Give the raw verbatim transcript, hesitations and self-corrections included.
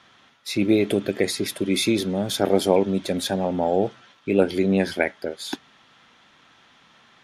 Si bé tot aquest historicisme s'ha resolt mitjançant el maó i les línies rectes.